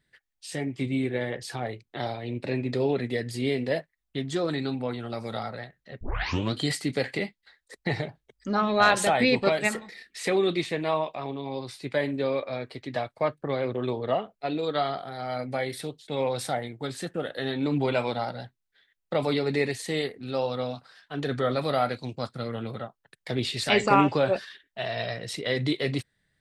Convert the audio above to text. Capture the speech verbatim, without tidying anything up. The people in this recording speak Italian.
Senti dire, sai, a imprenditori di aziende che i giovani non vogliono lavorare e vengono chiesti perché? No, Eh, guarda, sai, qui qua- se, potremmo... se uno dice no a uno stipendio eh, che ti dà quattro euro l'ora, allora eh, vai sotto, sai, in quel settore e non vuoi lavorare. Però voglio vedere se loro andrebbero a lavorare con quattro euro l'ora. Capisci? Sai, comunque Esatto. eh, sì, è, di- è difficile